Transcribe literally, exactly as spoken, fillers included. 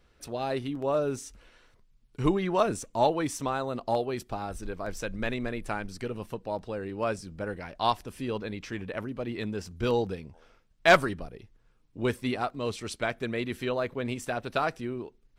That's why he was who he was, always smiling, always positive. I've said many, many times, as good of a football player he was, he's a better guy off the field, and he treated everybody in this building, everybody, with the utmost respect, and made you feel like when he stopped to talk to you,